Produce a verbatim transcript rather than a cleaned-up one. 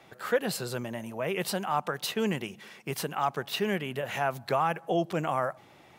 criticism in any way. It's an opportunity. It's an opportunity to have God open our